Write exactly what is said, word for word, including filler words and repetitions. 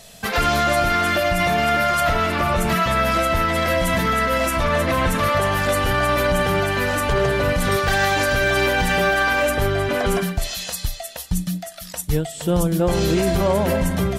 Yo solo vivo